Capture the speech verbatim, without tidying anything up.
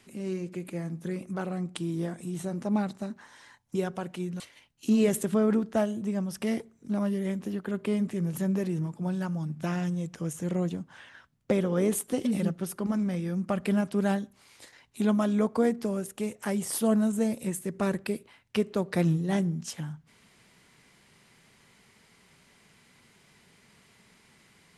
eh, que queda entre Barranquilla y Santa Marta, y a Parque Isla. Y este fue brutal, digamos que la mayoría de gente yo creo que entiende el senderismo como en la montaña y todo este rollo, pero este era Ujú. pues como en medio de un parque natural. Y lo más loco de todo es que hay zonas de este parque que tocan lancha.